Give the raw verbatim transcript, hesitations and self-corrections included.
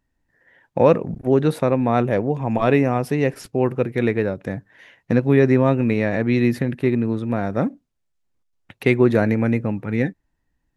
और वो जो सारा माल है वो हमारे यहाँ से ही एक्सपोर्ट करके लेके जाते हैं। इन्हें कोई ये दिमाग नहीं है। अभी रिसेंट की एक न्यूज़ में आया था कि कोई जानी मानी कंपनी है।